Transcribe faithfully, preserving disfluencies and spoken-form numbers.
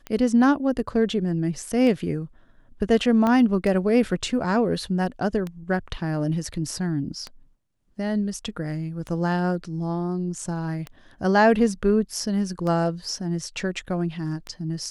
It is not what the clergyman may say of you, but that your mind will get away for two hours from that other reptile and his concerns." Then Mister Grey, with a loud, long sigh, allowed his boots and his gloves and his church-going hat and his